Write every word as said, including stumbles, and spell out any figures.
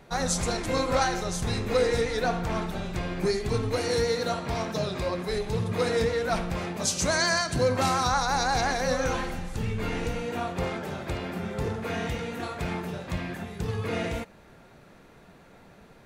My strength will rise as we wait upon the Lord. We would wait upon the Lord. We would wait. Our strength will rise. We wait upon the Lord. We would wait upon the Lord. We would wait.